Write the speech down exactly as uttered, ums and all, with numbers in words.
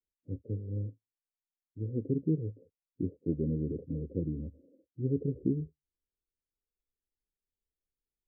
Это его гардероб, испуганно выдохнула Карина. Его трофеи?